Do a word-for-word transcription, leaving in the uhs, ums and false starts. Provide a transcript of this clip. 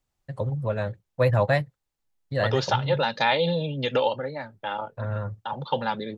nó cũng gọi là quen thuộc ấy, với Mà lại nó tôi sợ nhất cũng là cái nhiệt độ ở đấy nha. Trời ơi, à, nóng không làm được